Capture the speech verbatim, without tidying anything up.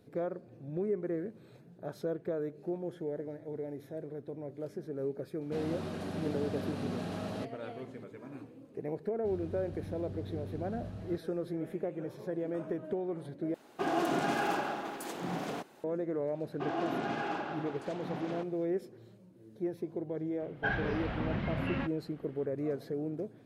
Muy en breve acerca de cómo se va a organizar el retorno a clases en la educación media y en la educación superior. ¿Y para la próxima semana? Tenemos toda la voluntad de empezar la próxima semana. Eso no significa que necesariamente todos los estudiantes probable que lo hagamos en después. Y lo que estamos afinando es quién se incorporaría, incorporaría el primer paso y quién se incorporaría el segundo.